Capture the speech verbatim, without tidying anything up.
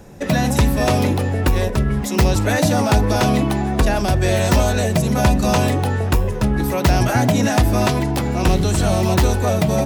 Plenty for me, yeah. Too much pressure, my family. Chama bere mole timba coin. The front and back in a phone. I'm a to show, I'm a to